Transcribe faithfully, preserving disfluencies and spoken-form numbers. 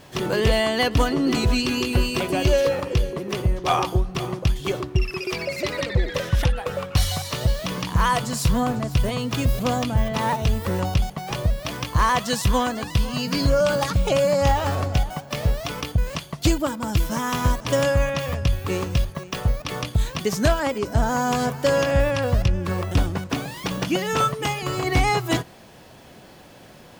Belele bondi bi. I just wanna thank you for my life, Lord. I just wanna give you all I have. You are my Father, yeah. There's no any other. No. You made everything.